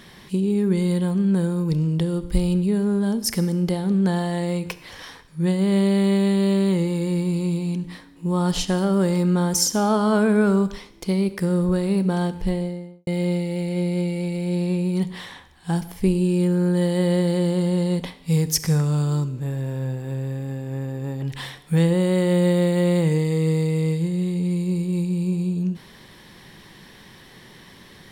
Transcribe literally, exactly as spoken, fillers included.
Hear it on the window pane, your love's coming down like rain. Wash away my sorrow, take away my pain. I feel it, it's coming, rain.